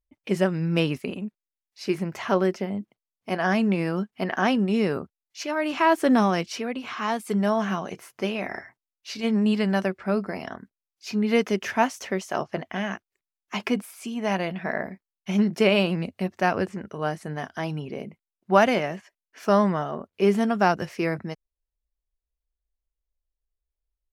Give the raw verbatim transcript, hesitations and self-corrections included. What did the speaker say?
is amazing. She's intelligent, and I knew, and I knew she already has the knowledge. She already has the know-how. It's there. She didn't need another program. She needed to trust herself and act. I could see that in her. And dang, if that wasn't the lesson that I needed. What if FOMO isn't about the fear of missing